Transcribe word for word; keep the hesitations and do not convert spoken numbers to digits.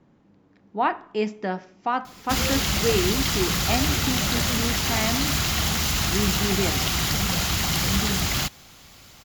what is the fastest way to N P C C Camp Resilience